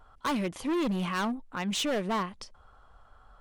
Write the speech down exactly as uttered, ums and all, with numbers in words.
I heard three anyhow, I'm sure of that.